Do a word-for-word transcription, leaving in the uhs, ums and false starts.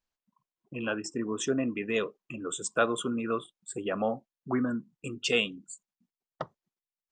En la distribución en video en los Estados Unidos se llamó "Women in Chains".